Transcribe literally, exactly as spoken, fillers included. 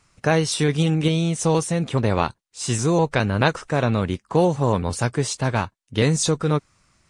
次回衆議院議員総選挙では、静岡ななくからの立候補を模索したが、現職の